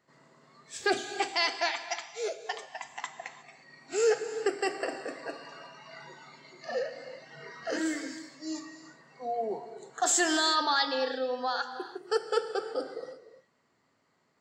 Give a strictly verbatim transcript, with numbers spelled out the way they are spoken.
Itu kesenama di rumah.